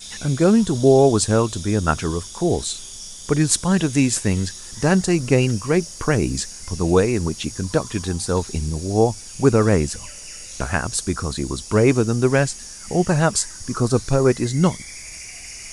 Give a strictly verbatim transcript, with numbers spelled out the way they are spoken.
and going to war was held to be a matter of course. But in spite of these things, Dante gained great praise for the way in which he conducted himself in the war with Arezzo, perhaps because he was braver than the rest, or perhaps because a poet is not